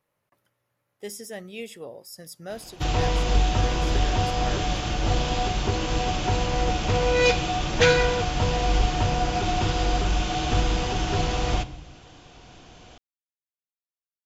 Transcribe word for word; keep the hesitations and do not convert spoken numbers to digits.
This is unusual since most of the naturally occurring sugars are